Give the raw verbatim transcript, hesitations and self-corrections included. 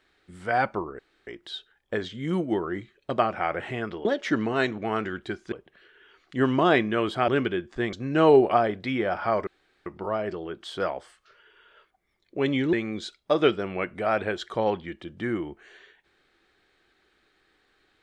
evaporates as you worry about how to handle it. Let your mind wander to things. Your mind knows how limited things, no idea how to bridle itself. When you do things other than what God has called you to do,